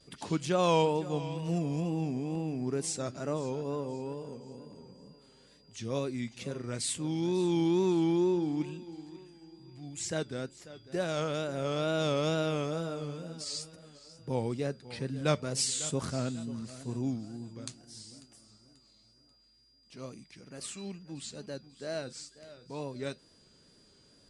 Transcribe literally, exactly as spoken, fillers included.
کجا و مور صحرا، جایی که رسول بوسدت دست، باید که لب از سخن فرو بست. جایی که رسول بوسدت دست، باید